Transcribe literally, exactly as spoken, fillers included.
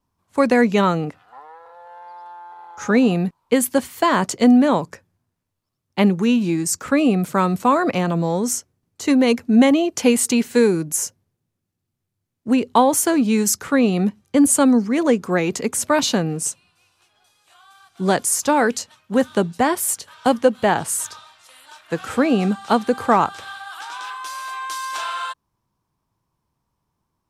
for their young. Cream is the fat in milk, and we use cream from farm animals to make many tasty foods. We also use cream in some really great expressions. Let's start with the best of the best, the cream of the crop.